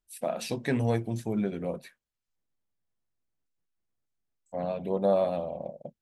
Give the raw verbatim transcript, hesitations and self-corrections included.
فأشك إن هو يكون فل دلوقتي. فدول